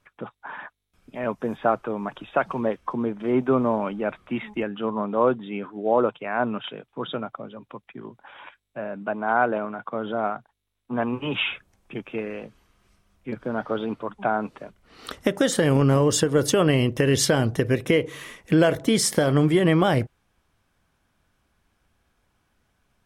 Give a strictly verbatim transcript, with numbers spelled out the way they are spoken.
E ho pensato, ma chissà come, come vedono gli artisti al giorno d'oggi, il ruolo che hanno, se forse è una cosa un po' più eh, banale, una cosa, una niche più che, più che una cosa importante. E questa è un'osservazione interessante, perché l'artista non viene mai